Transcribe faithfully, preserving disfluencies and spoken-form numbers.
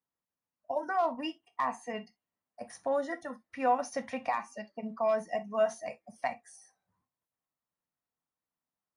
Although a weak acid, exposure to pure citric acid can cause adverse e- effects.